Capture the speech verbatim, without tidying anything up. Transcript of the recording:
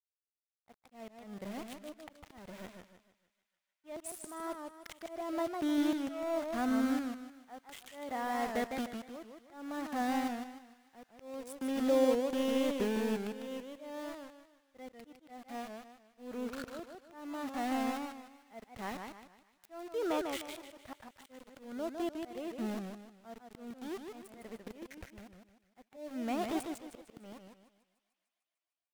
यस्मात्करमतीतोऽहम् अक्षरादपि उत्तमः अतोऽस्मि लोके प्रकृतः पुरुषोत्तमः। अर्थात क्योंकि मैं दोनों के परे हूँ और क्योंकि मैं सर्वश्रेष्ठ हूँ, अतः मैं इस